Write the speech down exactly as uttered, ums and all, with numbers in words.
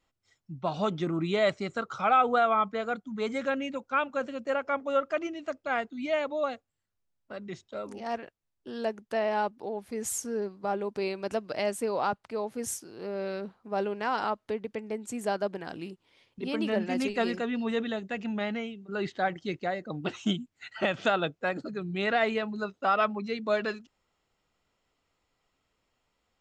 बहुत जरूरी है, ऐसे सर खड़ा हुआ है वहां पे, अगर तू भेजेगा नहीं तो काम कैसे, तेरा काम कोई और कर ही नहीं सकता है, तू ये है वो है, मैं डिस्टर्ब हूँ। यार लगता है आप ऑफिस वालों पे, मतलब ऐसे हो आपके ऑफिस वालों ने आप पे डिपेंडेंसी ज्यादा बना ली। ये नहीं डिपेंडेंसी करना नहीं, कभी चाहिए। कभी मुझे भी लगता है कि मैंने ही मतलब स्टार्ट किया क्या ये कंपनी ऐसा लगता है कि मेरा ही है, मतलब सारा मुझे ही बर्डन।